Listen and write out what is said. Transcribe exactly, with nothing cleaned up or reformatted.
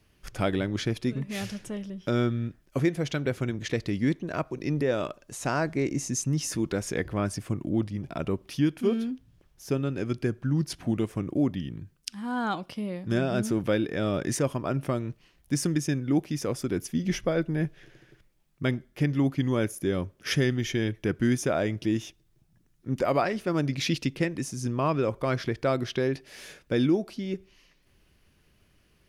tagelang beschäftigen. Ja, tatsächlich. Ähm, auf jeden Fall stammt er von dem Geschlecht der Jötun ab und in der Sage ist es nicht so, dass er quasi von Odin adoptiert wird, mhm. sondern er wird der Blutsbruder von Odin. Ah, okay. Ja, mhm. also weil er ist auch am Anfang, das ist so ein bisschen, Loki ist auch so der Zwiegespaltene. Man kennt Loki nur als der Schelmische, der Böse eigentlich. Und, aber eigentlich, wenn man die Geschichte kennt, ist es in Marvel auch gar nicht schlecht dargestellt, weil Loki